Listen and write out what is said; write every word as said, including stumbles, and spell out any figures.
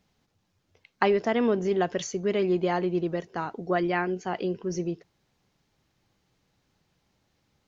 Aiutare Mozilla a perseguire gli ideali di libertà, uguaglianza e inclusività.